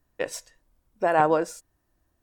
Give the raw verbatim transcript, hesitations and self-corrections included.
that I was